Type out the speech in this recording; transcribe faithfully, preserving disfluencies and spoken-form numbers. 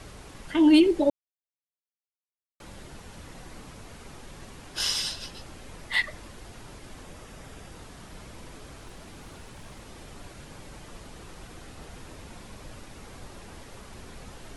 Thấy người yêu tôi